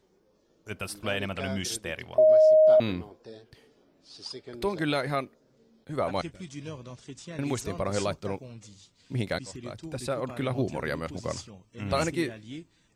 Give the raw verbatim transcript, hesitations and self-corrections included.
että tästä tulee enemmän tämmöinen mysteeri vaan. Mm. Tuo on kyllä ihan hyvä mainita. En muistiinpanoihin laittanut mihinkään kohtaan. Tässä on kyllä huumoria myös mukana. Mm. Tai ainakin